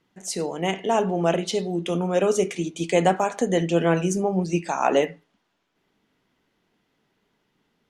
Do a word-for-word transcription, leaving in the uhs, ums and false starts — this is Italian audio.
L'album ha ricevuto numerose critiche da parte del giornalismo musicale.